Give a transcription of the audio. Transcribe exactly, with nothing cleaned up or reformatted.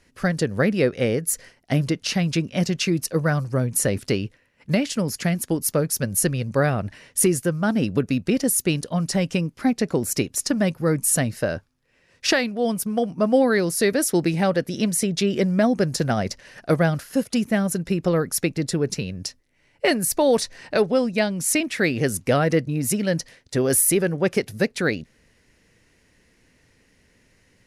print and radio ads aimed at changing attitudes around road safety. National's Transport spokesman Simeon Brown says the money would be better spent on taking practical steps to make roads safer. Shane Warne's memorial service will be held at the M C G in Melbourne tonight. Around fifty thousand people are expected to attend. In sport, a Will Young century has guided New Zealand to a seven-wicket victory.